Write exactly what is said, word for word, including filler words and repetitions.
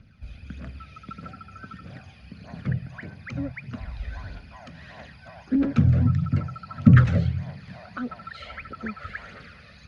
Ouch.